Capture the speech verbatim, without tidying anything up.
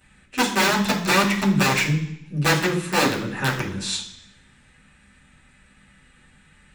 Just want to dodge conversion and get her freedom and happiness.